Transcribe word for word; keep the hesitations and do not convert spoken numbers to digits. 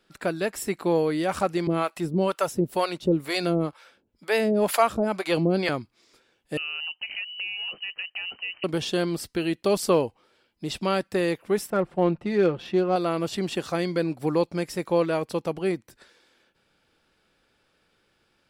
כלקסיקו יחד עם התזמורת הסימפונית של וינה בהופעה חיה בגרמניה בשם ספיריטוסו. נשמע את קריסטל פרונטיר, שיר על האנשים שחיים בין גבולות מקסיקו לארצות הברית.